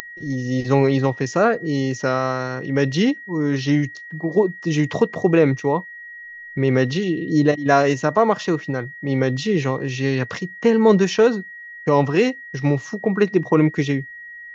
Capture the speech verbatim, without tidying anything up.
Ils, ils ont, ils ont fait ça et ça, il m'a dit, euh, j'ai eu gros, j'ai eu trop de problèmes, tu vois. Mais il m'a dit, il a, il a, et ça n'a pas marché au final. Mais il m'a dit, genre, j'ai appris tellement de choses qu'en vrai, je m'en fous complètement des problèmes que j'ai eus.